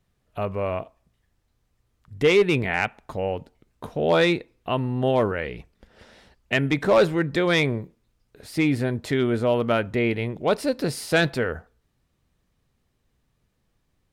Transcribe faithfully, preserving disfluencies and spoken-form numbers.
of a dating app called Koi Amore. And because we're doing season two is all about dating, what's at the center